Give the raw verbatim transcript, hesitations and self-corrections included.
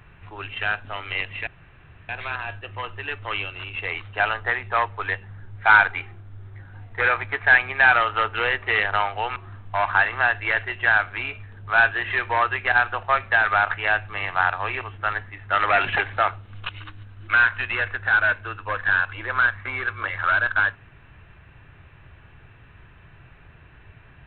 گلشهر تا مهرشهر و حد فاصله پایانی شهید کلانتری تا پل فردی. ترافیک سنگین در آزادراه تهران قم. آخرین وضعیت جوی: وزش باد و گرد و خاک در برخی از محورهای استان سیستان و بلوچستان. محدودیت تردد با تغییر مسیر. محور قد